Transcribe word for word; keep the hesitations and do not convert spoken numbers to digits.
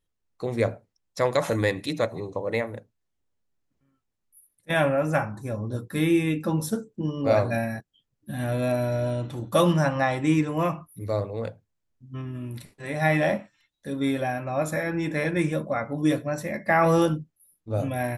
công việc trong các phần mềm kỹ thuật của bọn em nữa. Thế là nó giảm thiểu được cái công sức, ừ, gọi Vâng, là ờ, thủ công hàng ngày đi đúng không? vâng đúng rồi. Ừm, thế hay đấy. Tại vì là nó sẽ như thế thì hiệu quả công việc nó sẽ cao hơn Vâng. mà